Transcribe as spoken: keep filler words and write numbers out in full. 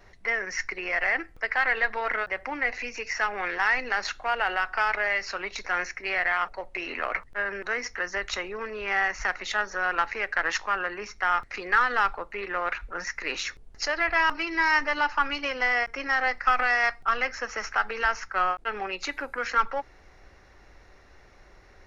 de înscriere, pe care le vor depune fizic sau online la școala la care solicită înscrierea copiilor. În doisprezece iunie se afișează la fiecare școală lista finală a copiilor înscriși. Cererea vine de la familiile tinere care aleg să se stabilească în municipiul Cluj-Napoca.